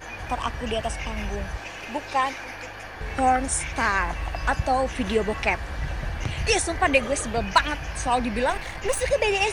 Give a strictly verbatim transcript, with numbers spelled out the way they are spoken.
aktor aku di atas panggung, bukan porn star atau video bokep. Ih sumpah deh, gue sebel banget selalu dibilang lu suka B D S